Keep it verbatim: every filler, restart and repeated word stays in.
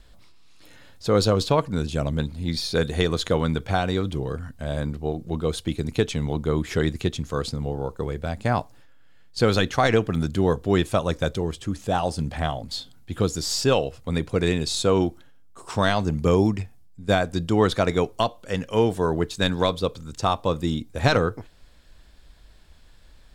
So as I was talking to the gentleman, he said, hey, let's go in the patio door and we'll we'll go speak in the kitchen. We'll go show you the kitchen first and then we'll work our way back out. So as I tried opening the door, boy, it felt like that door was two thousand pounds because the sill, when they put it in, is so crowned and bowed that the door's got to go up and over, which then rubs up at the top of the, the header.